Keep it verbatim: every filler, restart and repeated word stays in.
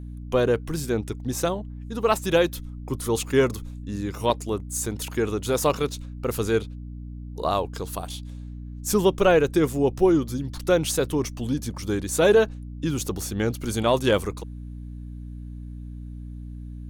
para Presidente da Comissão e do braço direito, cotovelo esquerdo e rótula de centro-esquerda de José Sócrates para fazer lá o que ele faz. Silva Pereira teve o apoio de importantes setores políticos da Ericeira e do estabelecimento prisional de Évora.